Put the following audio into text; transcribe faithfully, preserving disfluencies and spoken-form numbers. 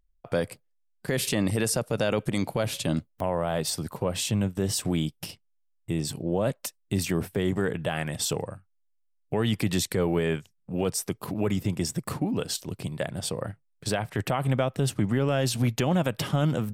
topic. Christian, hit us up with that opening question. All right. So the question of this week is, what is your favorite dinosaur? Or you could just go with, what's the what do you think is the coolest looking dinosaur? Because after talking about this, we realized we don't have a ton of